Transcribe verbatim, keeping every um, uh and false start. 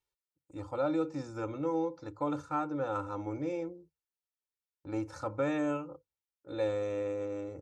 יכולה להיות הזדמנות לכל אחד מההמונים להתחבר ל...